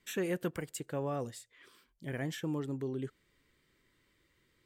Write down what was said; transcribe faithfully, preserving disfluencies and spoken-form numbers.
Раньше это практиковалось. Раньше можно было легко